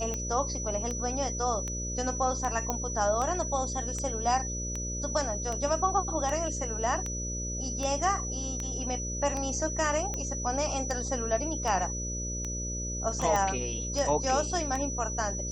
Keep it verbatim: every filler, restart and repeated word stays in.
él es tóxico, él es el dueño de todo. Yo no puedo usar la computadora, no puedo usar el celular. Bueno, yo, yo me pongo a jugar en el celular y llega y, y me permiso Karen y se pone entre el celular y mi cara. O sea, okay, yo, okay. yo soy más importante.